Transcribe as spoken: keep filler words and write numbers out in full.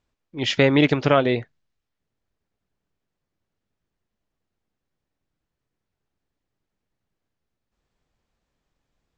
مش فاهم، مين اللي كان بيتفرج عليه؟